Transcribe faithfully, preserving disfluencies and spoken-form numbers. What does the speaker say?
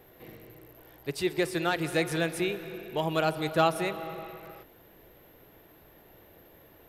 The chief guest tonight, His Excellency Mohammad Azmi Tasim.